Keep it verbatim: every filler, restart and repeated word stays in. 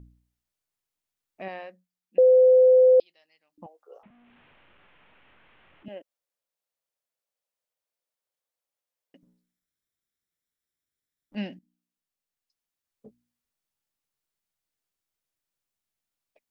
呃，的那种风格。嗯。嗯。